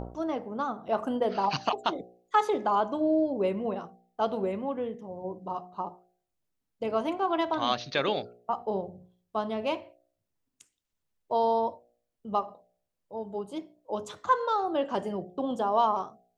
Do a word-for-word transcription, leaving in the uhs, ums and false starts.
나쁜 애구나. 야, 근데 나 사실, 사실 나도 외모야. 나도 외모를 더 막 봐. 내가 생각을 아, 해봤는데, 진짜로? 아, 어, 만약에 어, 막, 어, 뭐지? 어, 착한 마음을 가진 옥동자와